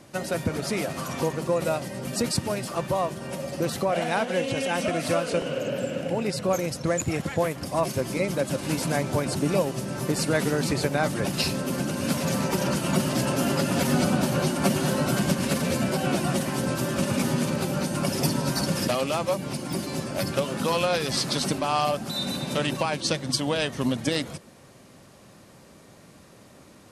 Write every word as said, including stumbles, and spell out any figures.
ng Santa Lucia. Coca-Cola six points above their scoring average as Anthony Johnson only scoring his twentieth point of the game. That's at least nine points below his regular season average. Laulava and Coca-Cola is just about thirty-five seconds away from a date.